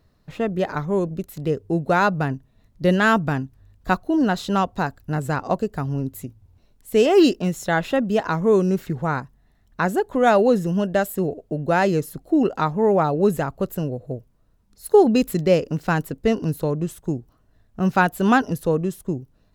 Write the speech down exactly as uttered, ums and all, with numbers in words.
hwɛbea ahorow bi te dɛ Oguaban, Denaban, Kakum National Park na za ɔkeka ho nti. Sɛ yeyi nsrahwɛbea ahorow no fi hɔ a, adzekoro a wozi ho da se wɔ Oguayɛ school ahorow a wozi akoten wɔ hɔ. School bi te dɛ Mfantepem Nsɔɔdo School, Mfanteman Nsɔɔdo School,